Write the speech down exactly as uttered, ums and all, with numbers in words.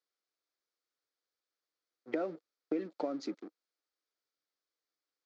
Dove film कौन सी थी?